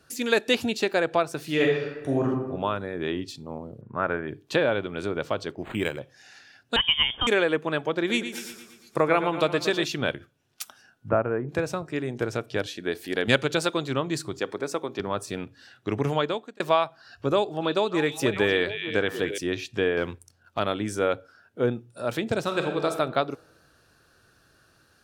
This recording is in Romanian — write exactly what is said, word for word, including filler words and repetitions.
chestiunile tehnice care par să fie pur umane de aici, nu are, ce are Dumnezeu de a face cu firele? Noi firele le punem potrivit, programăm toate cele și merg. Dar interesant că el e interesat chiar și de fire. Mi-ar plăcea să continuăm discuția, puteți să continuați în grupuri. Vă mai dau câteva, vă, dau, vă mai dau o direcție de, de reflexie și de analiză. În, ar fi interesant de făcut asta în cadrul